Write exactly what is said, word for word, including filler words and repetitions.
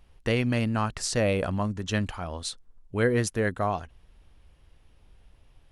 they may not say among the Gentiles, Where is their God?